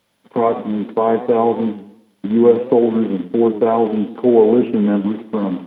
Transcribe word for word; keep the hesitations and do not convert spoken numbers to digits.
approximately five thousand U S soldiers and four thousand coalition members from